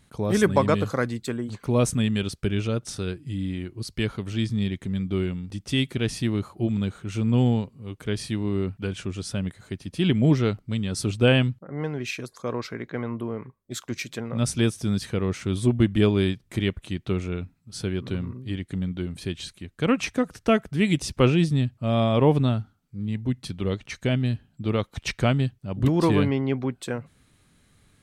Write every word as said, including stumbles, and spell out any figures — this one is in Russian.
Классно Или богатых ими, родителей. Классно ими распоряжаться, и успехов в жизни рекомендуем. Детей красивых, умных, жену красивую, дальше уже сами как хотите. Или мужа, мы не осуждаем. Обмен веществ хороший рекомендуем, исключительно. Наследственность хорошую, зубы белые, крепкие тоже советуем mm-hmm. и рекомендуем всячески. Короче, как-то так, двигайтесь по жизни а, ровно, не будьте дурачками, дурачками, а будьте... Дуровыми не будьте.